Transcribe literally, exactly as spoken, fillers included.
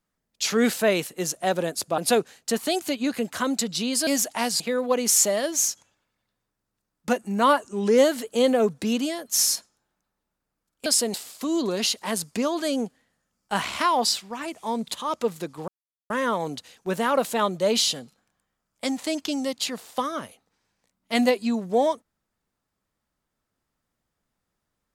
True faith is evidenced by. And so to think that you can come to Jesus is as hear what he says, but not live in obedience, is as foolish as building a house right on top of the ground without a foundation and thinking that you're fine and that you won't